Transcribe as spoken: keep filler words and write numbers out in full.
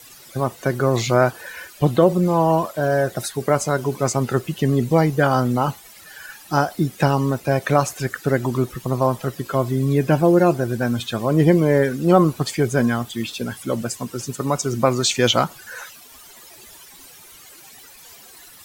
temat tego, że podobno ta współpraca Google'a z Anthropiciem nie była idealna i tam te klastry, które Google proponował Anthropicowi, nie dawały rady wydajnościowo. Nie wiemy, nie mamy potwierdzenia oczywiście na chwilę obecną, to jest informacja jest bardzo świeża.